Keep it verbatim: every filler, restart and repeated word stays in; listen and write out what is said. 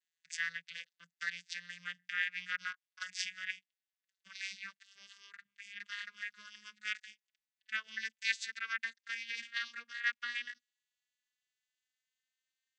चालकले उत्तरी चेन्नईमा ड्राइभिङ गर्न अल्छी गरे। उनले यो फोहोर भिडभाड भएको अनुभव गर्थे र उनले त्यस क्षेत्रबाट कहिल्यै राम्रो भाडा पाएनन्।